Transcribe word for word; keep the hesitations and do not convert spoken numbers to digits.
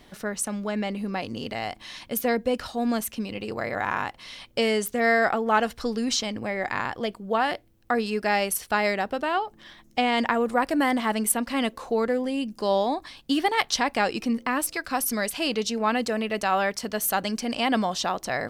for some women who might need it? Is there a big homeless community where you're at? Is there a lot of pollution where you're at? Like, what are you guys fired up about? And I would recommend having some kind of quarterly goal. Even at checkout, you can ask your customers, hey, did you want to donate a dollar to the Southington Animal Shelter?